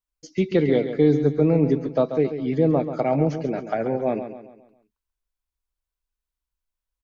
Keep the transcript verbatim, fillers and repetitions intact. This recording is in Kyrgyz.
Спикерге КСДПнын депутаты Ирина Карамушкина кайрылган.